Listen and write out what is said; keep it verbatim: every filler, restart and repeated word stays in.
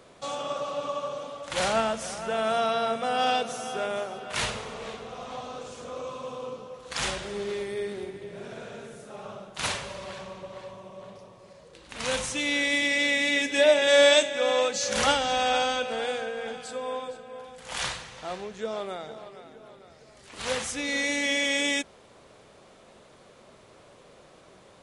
دستم از رسیده دشمن تو همون جانم رسید